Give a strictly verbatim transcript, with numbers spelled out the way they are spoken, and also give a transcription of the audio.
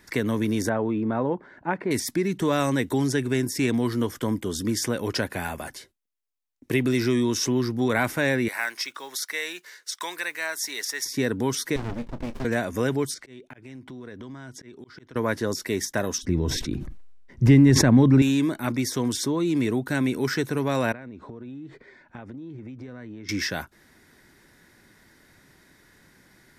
Noviny zaujímalo, aké spirituálne konzekvencie možno v tomto zmysle očakávať. Približujú službu Rafaely Hančikovskej z kongregácie sestier Božského vykupiteľa v Levočskej agentúre domácej ošetrovateľskej starostlivosti. Denne sa modlím, aby som svojimi rukami ošetrovala rany chorých a v nich videla Ježiša.